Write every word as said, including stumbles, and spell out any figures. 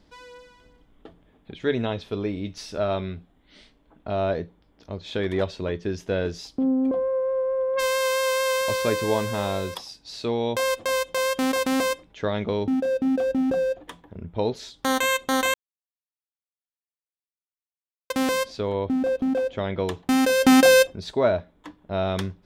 It's really nice for leads. Um, uh, it, I'll show you the oscillators. There's oscillator one has saw, triangle, and pulse. Saw, triangle, and square. Um,